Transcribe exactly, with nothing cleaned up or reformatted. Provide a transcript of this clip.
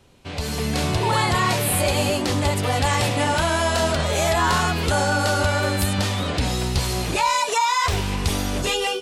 When I sing, that's when I know it all flows.